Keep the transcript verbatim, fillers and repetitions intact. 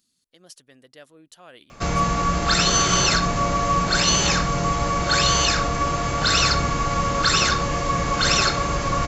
It must have been the devil who taught it you.